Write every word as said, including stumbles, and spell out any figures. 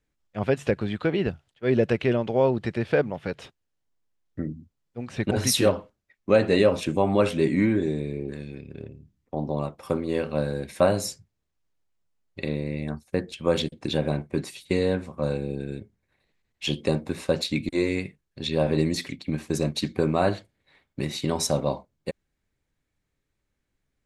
Et en fait, c'était à cause du Covid. Tu vois, il attaquait l'endroit où tu étais faible, en fait. Hmm. Donc, c'est Non, c'est compliqué. sûr. Ouais, d'ailleurs, tu vois, moi, je l'ai eu euh, pendant la première euh, phase. Et en fait, tu vois, j'étais, j'avais un peu de fièvre, euh, j'étais un peu fatigué, j'avais les muscles qui me faisaient un petit peu mal, mais sinon, ça va.